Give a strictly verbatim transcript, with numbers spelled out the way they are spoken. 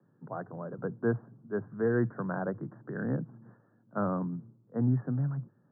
black and white, but this this very traumatic experience. Um, and you said, man, like,